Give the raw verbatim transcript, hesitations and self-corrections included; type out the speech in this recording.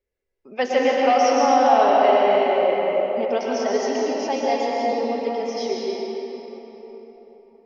Vai ser a minha próxima. É, minha próxima série. Assim que sair dessa aqui, eu vou ter que assistir.